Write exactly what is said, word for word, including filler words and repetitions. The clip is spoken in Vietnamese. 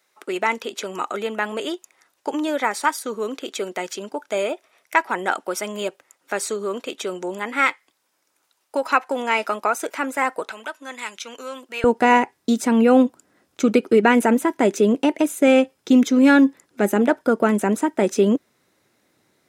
Ủy ban Thị trường Mỏ Liên bang Mỹ, cũng như rà soát xu hướng thị trường tài chính quốc tế, các khoản nợ của doanh nghiệp và xu hướng thị trường vốn ngắn hạn. Cuộc họp cùng ngày còn có sự tham gia của Thống đốc Ngân hàng Trung ương bê o ca Lee Chang-yong, Chủ tịch Ủy ban Giám sát Tài chính ép ét xê Kim Chu-hyun và Giám đốc Cơ quan Giám sát Tài chính